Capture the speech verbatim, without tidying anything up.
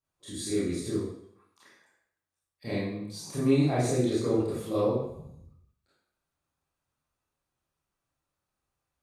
to series too. And s- to me, I say just go with the flow.